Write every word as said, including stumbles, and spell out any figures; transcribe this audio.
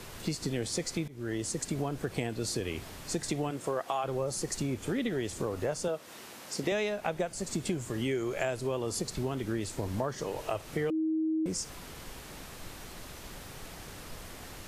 Houston near sixty degrees, sixty-one for Kansas City, sixty-one for Ottawa, sixty-three degrees for Odessa. Sedalia, I've got sixty-two for you, as well as sixty-one degrees for Marshall. A fairly